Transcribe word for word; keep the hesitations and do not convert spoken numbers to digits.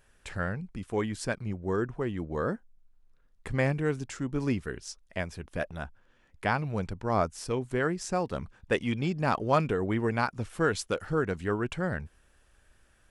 Turn before you sent me word where you were? Commander of the true believers, answered Fetnah, Ganem went abroad so very seldom that you need not wonder we were not the first that heard of your return.